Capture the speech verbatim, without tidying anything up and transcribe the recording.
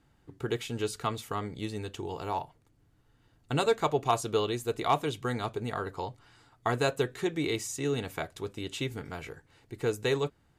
prediction just comes from using the tool at all. Another couple possibilities that the authors bring up in the article are that there could be a ceiling effect with the achievement measure, because they look